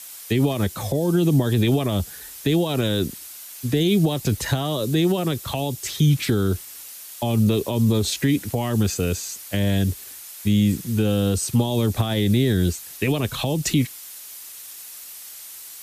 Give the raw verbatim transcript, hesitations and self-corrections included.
They want to corner the market. They want to, they want to, they want to tell, they want to call teacher on the, on the street pharmacists and the, the smaller pioneers. They want to call teacher